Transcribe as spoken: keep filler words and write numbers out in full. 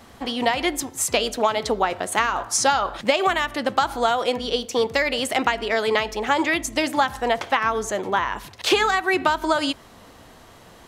The United States wanted to wipe us out, so they went after the buffalo in the eighteen thirties, and by the early nineteen hundreds, there's less than a thousand left. Kill every buffalo you